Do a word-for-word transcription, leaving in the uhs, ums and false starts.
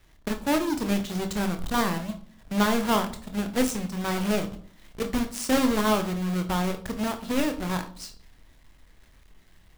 But according to nature's eternal plan, my heart could not listen to my head. It beat so loud when we were by, it could not hear it, perhaps.